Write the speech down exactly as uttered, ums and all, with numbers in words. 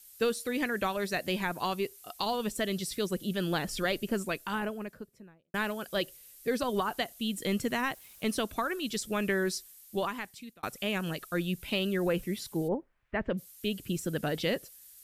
those three hundred dollars that they have obvi- all of a sudden just feels like even less, right? Because like, oh, I don't want to cook tonight. I don't want like, there's a lot that feeds into that. And so part of me just wonders, well, I have two thoughts. A, I'm like, are you paying your way through school? That's a big piece of the budget.